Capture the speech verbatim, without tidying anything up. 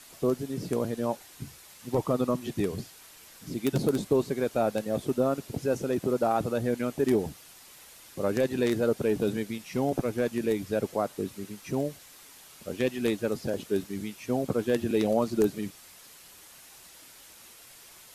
Todos iniciou a reunião invocando o nome de Deus. Em seguida, solicitou o secretário Daniel Sudano que fizesse a leitura da ata da reunião anterior. Projeto de Lei zero três barra dois mil e vinte e um, Projeto de Lei zero quatro barra dois mil e vinte e um, Projeto de Lei zero sete barra dois mil e vinte e um, Projeto de Lei onze barra dois mil e vinte e um.